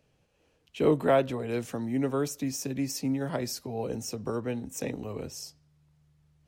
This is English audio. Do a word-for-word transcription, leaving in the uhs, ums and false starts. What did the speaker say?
Joe graduated from University City Senior High School in suburban Saint Louis.